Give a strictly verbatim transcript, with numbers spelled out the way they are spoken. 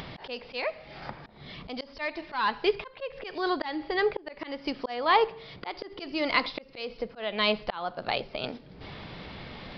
cupcakes here. And just start to frost. These cupcakes get a little dense in them because they're kind of souffle-like. That just gives you an extra space to put a nice dollop of icing.